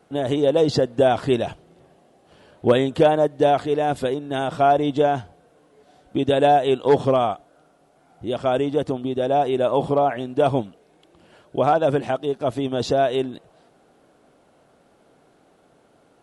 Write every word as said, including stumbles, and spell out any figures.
هي ليست داخلة، وإن كانت داخلة فإنها خارجة بدلائل أخرى، هي خارجة بدلائل أخرى عندهم. وهذا في الحقيقة في مسائل